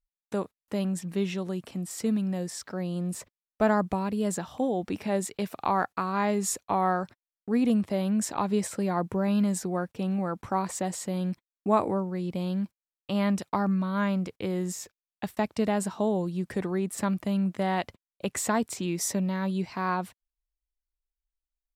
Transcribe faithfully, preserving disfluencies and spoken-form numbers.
the things visually consuming those screens, but our body as a whole, because if our eyes are reading things, obviously our brain is working, we're processing what we're reading, and our mind is affected as a whole. You could read something that excites you, so now you have